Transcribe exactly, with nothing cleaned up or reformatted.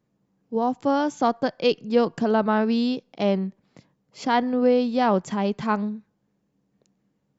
waffle Salted Egg Yolk Calamari and Shan Rui Yao Cai Tang